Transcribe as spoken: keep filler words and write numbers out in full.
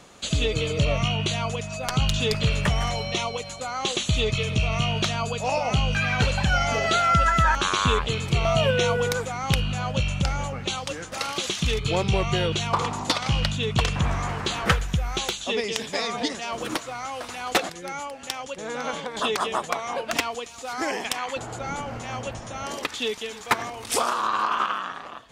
Chicken bone, now it's on. Chicken bone, now it's on. Chicken bone, now it's on. Now it's on. Now it's on. Chicken bone, now it's on. Now it's on. Now it's on. Chicken one more bill. Now it's on. Chicken bone, now it's on. Chicken bone, now it's on. Now it's on. Now it's on. Chicken bone, now it's on. Now it's on. Now it's on. Chicken bone.